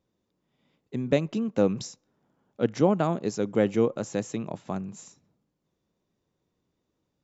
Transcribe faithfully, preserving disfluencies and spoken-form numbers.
in banking terms a drawdown is a gradual accessing of funds